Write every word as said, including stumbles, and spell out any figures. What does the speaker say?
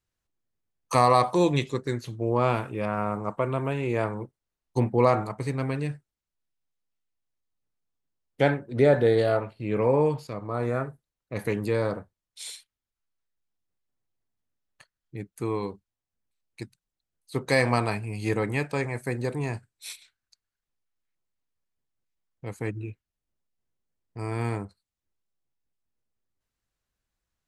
Kalau aku ngikutin semua yang apa namanya yang kumpulan apa sih namanya? Kan dia ada yang hero sama yang Avenger itu. Kita suka yang mana? Yang hero-nya atau yang Avenger-nya? Avenger. Hmm.